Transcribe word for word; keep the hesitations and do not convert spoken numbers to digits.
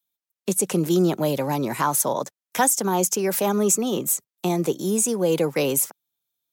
It's a convenient way to run your household, customized to your family's needs, and the easy way to raise